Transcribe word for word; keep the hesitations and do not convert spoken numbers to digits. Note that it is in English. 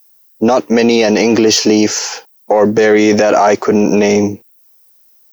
Not many an English leaf or berry that I couldn't name.